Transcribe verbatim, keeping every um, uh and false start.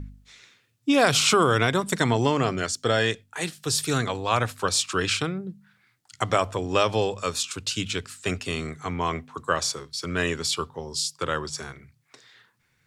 Yeah, sure. And I don't think I'm alone on this, but I, I was feeling a lot of frustration about the level of strategic thinking among progressives in many of the circles that I was in.